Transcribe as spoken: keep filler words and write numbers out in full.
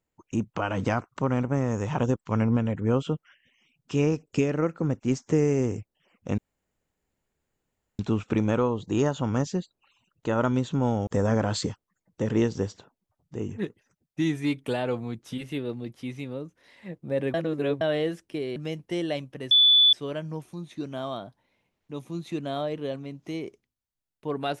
Y para ya ponerme, dejar de ponerme nervioso, ¿qué, qué error cometiste en tus primeros días o meses que ahora mismo te da gracia? Te ríes de esto, de ello. Sí, sí, claro, muchísimos, muchísimos. Me recuerdo una vez que realmente la impresora no funcionaba, no funcionaba y realmente, por más